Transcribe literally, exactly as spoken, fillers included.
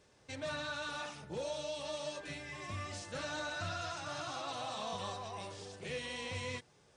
محبوبي